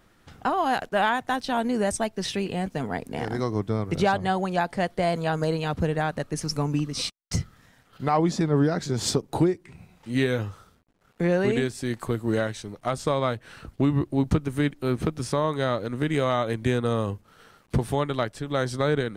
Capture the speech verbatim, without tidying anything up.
Oh, I, I thought y'all knew that's like the street anthem right now. Yeah, they're gonna go dumb. Did y'all know when y'all cut that and y'all made it and y'all put it out that this was gonna be the shit? Nah, we seen the reaction so quick. Yeah. Really? We did see a quick reaction. I saw like we we put the vid uh, put the song out and the video out and then uh, performed it like two nights later and